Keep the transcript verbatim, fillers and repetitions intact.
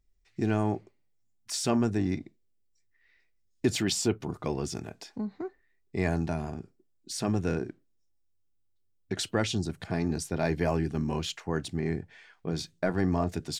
You know, some of the, it's reciprocal, isn't it? Mm-hmm. And uh, some of the expressions of kindness that I value the most towards me was every month at the